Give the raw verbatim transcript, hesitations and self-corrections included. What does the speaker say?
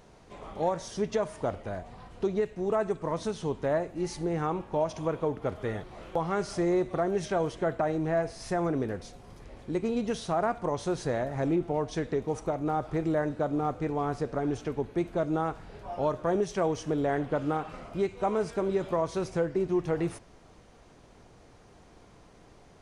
और switch off करता है। तो ये पूरा जो प्रोसेस होता है इसमें हम कॉस्ट वर्कआउट करते हैं। वहाँ से प्राइम मिनिस्टर हाउस का टाइम है सेवन मिनट्स, लेकिन ये जो सारा प्रोसेस है हेलीपोर्ट से टेक ऑफ करना, फिर लैंड करना, फिर वहाँ से प्राइम मिनिस्टर को पिक करना और प्राइम मिनिस्टर हाउस में लैंड करना, ये कम से कम ये प्रोसेस थर्टी टू थर्टी